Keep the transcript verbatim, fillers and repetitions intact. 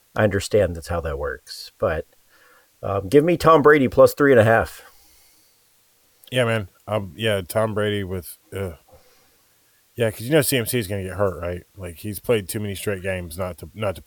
I understand that's how that works, but um, give me Tom Brady plus three and a half. Yeah, man. Um, yeah, Tom Brady with, uh, yeah, because you know C M C is going to get hurt, right? Like he's played too many straight games not to not to